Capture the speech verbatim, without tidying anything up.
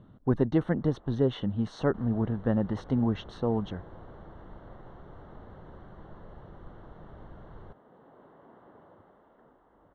With a different disposition, he certainly would have been a distinguished soldier.